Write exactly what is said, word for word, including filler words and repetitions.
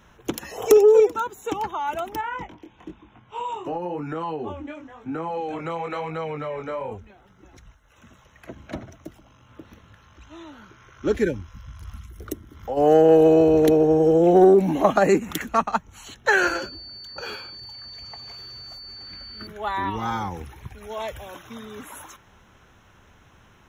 You came up so hot on that. Oh no. Oh no no. No no no no no no. Look at him. Oh my gosh. Wow. Wow. What a beast.